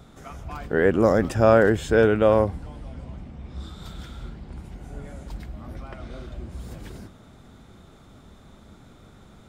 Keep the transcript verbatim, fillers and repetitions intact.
Red line tires said it all.